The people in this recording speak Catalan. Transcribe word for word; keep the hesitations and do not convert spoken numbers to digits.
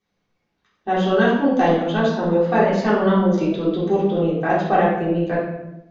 Les zones muntanyoses també ofereixen una multitud d'oportunitats per a activitats.